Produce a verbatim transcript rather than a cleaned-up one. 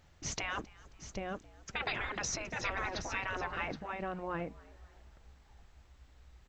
Stamp, stamp. It's going to be hard to see because everything's white on white. White on white.